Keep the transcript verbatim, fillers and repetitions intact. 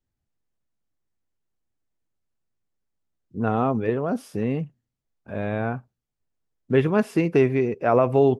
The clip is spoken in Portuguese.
Não, mesmo assim. É. Mesmo assim, teve. Ela voltou.